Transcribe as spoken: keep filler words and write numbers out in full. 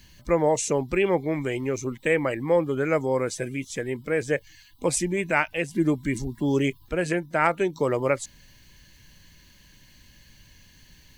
promosso un primo convegno sul tema Il mondo del lavoro e servizi alle imprese, possibilità e sviluppi futuri, presentato in collaborazione